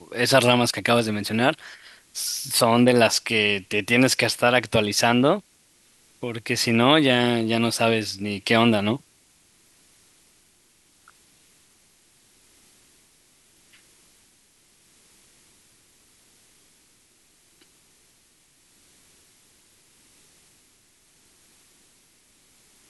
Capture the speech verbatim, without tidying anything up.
esas ramas que acabas de mencionar son de las que te tienes que estar actualizando, porque si no, ya, ya no sabes ni qué onda, ¿no?